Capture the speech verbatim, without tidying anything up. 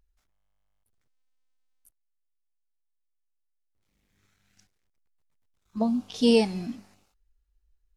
Mungkin.